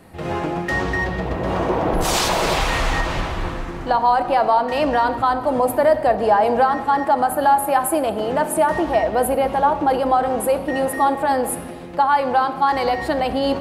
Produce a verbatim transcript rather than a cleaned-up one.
लाहौर के अवाम ने इमरान खान को मुस्तरद कर दिया। इमरान खान का मसला सियासी नहीं नफ्सियाती है। वज़ीर इत्तलात मरियम औरंगज़ेब की न्यूज़ कॉन्फ्रेंस, कहा इमरान खान इलेक्शन नहीं